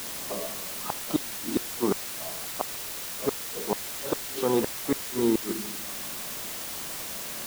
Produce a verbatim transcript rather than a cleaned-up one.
一緒に楽にいる。